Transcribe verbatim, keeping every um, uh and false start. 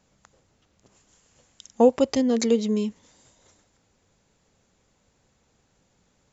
опыты над людьми